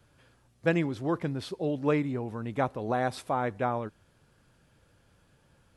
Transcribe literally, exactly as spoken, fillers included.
Benny was working this old lady over, and he got the last five dollars.